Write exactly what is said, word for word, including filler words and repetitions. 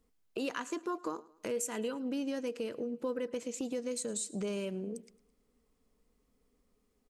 Y hace poco eh, salió un vídeo de que un pobre pececillo de esos de...